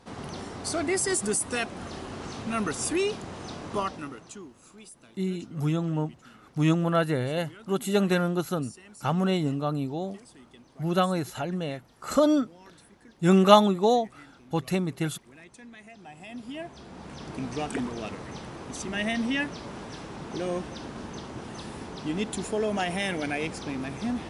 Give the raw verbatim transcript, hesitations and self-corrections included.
이 무형, 무형문화재로 지정되는 것은 가문의 영광이고 무당의 삶에 큰 영광이고 보탬이 될 수. You need to follow my hand when I explain my hand.